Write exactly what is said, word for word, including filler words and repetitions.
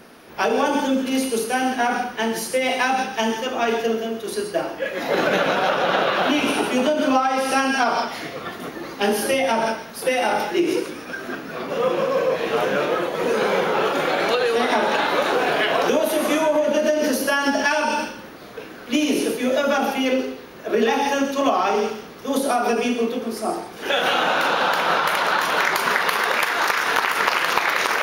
I want them please to stand up and stay up until I tell them to sit down. Please, if you don't lie, stand up. And stay up. Stay up, please. Stay up. Those of you who didn't stand up, please, if you ever feel reluctant to lie, those are the people to consult.